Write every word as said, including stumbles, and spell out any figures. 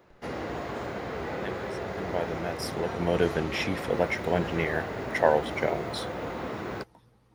It was designed by the Met's locomotive and chief electrical engineer, Charles Jones.